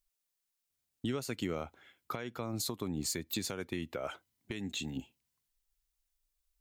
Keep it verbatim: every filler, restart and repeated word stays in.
岩崎は会館外に設置されていたベンチに